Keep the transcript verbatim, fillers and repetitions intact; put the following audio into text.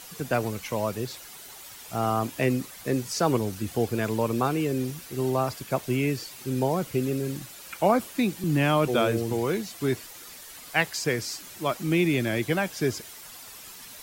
that they want to try this. Um, and, and someone will be forking out a lot of money, and it'll last a couple of years, in my opinion. And I think nowadays, boys, with access, like media now, you can access